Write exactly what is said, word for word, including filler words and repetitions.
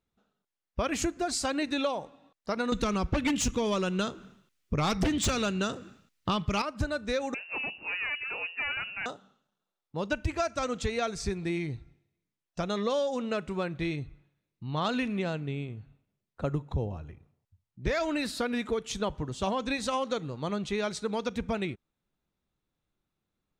పరిశుద్ధ సన్నిధిలో తనను తాను అప్పగించుకోవాలన్నా, ప్రార్థించాలన్నా, ఆ ప్రార్థన దేవుడు మొదటిగా తాను చేయాల్సింది తనలో ఉన్నటువంటి మాలిన్యాన్ని కడుక్కోవాలి. దేవుని సన్నిధికి వచ్చినప్పుడు సహోదరి సహోదరులు, మనం చేయాల్సిన మొదటి పని